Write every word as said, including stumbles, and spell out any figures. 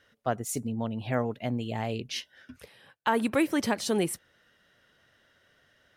by the Sydney Morning Herald and The Age. Uh, you briefly touched on this